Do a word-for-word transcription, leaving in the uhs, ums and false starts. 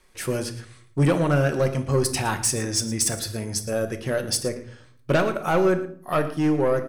which was, we don't want to like impose taxes and these types of things, the the carrot and the stick. But I would I would argue or